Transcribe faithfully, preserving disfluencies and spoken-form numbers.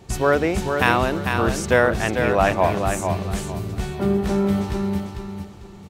Swarthy, Allen, Brewster, and Eli Hall.